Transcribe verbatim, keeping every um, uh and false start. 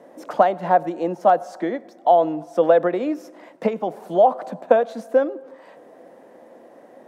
claimed to have the inside scoop on celebrities. People flock to purchase them.